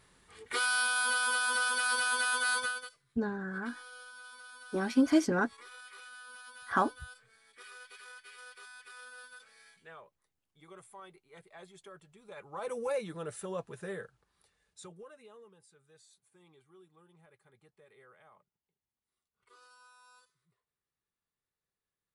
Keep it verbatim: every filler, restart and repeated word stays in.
那你要先开始吗？好。Now, you're going to find as you start to do that, right away you're going to fill up with air. So one of the elements of this thing is really learning how to kind of get that air out.